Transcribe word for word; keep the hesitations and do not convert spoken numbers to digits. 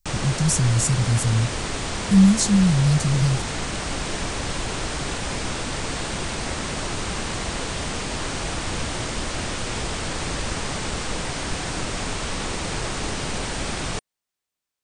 reducing recidivism, emotional and mental health.